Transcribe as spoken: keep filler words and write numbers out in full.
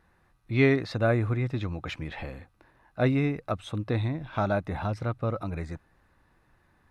یہ صدائے حریت جموں کشمیر ہے۔ آئیے اب سنتے ہیں حالات حاضرہ پر انگریزی